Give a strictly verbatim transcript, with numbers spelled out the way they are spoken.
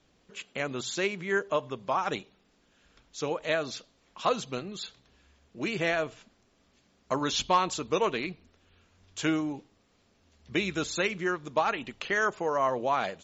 and the Savior of the body. So as husbands, we have a responsibility to be the Savior of the body, to care for our wives.